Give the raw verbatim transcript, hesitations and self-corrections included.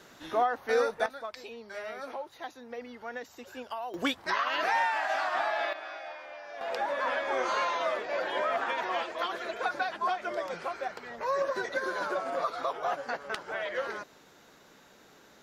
Garfield basketball team, man. Coach hasn't made me run a sixteen all week, man. Coach is come back, boy. Make a comeback, man.